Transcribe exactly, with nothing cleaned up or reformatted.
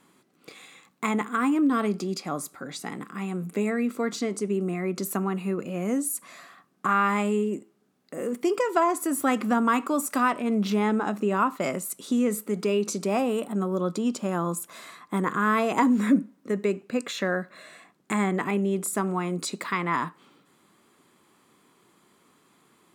And I am not a details person. I am very fortunate to be married to someone who is. I think of us as like the Michael Scott and Jim of The Office. He is the day-to-day and the little details, and I am the, the big picture, and I need someone to kind of